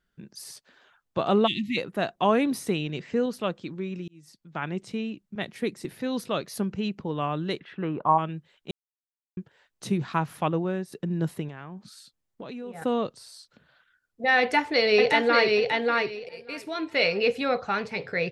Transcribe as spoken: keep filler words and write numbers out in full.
But a lot of it that I'm seeing, it feels like it really is vanity metrics. It feels like some people are literally on to have followers and nothing else. What are your yeah. thoughts? No, definitely. definitely. And like, and like, it's one thing if you're a content creator